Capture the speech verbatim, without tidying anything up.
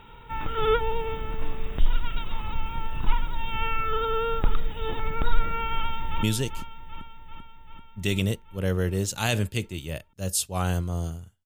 Music, digging it, whatever it is. I haven't picked it yet. That's why I'm uh